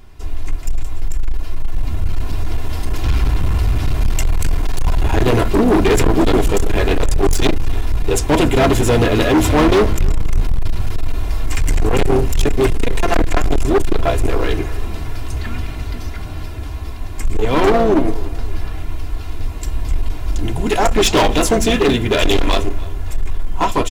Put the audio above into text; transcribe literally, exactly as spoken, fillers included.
Helena, uh, der ist aber gut angefressen, Helena zwei C. Der spottet gerade für seine L M Freunde. Raven checkt nicht, der kann halt gerade nicht so viel reißen, der Raven. Jo! Gut abgestaubt, das funktioniert endlich wieder einigermaßen. Ach, was